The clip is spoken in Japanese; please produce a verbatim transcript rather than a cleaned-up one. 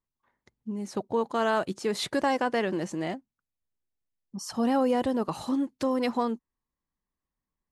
ね、そこから一応宿題が出るんですね。それをやるのが本当に本